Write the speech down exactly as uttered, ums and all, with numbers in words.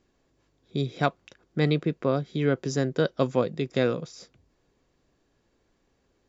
he helped many people he represented avoid the gallows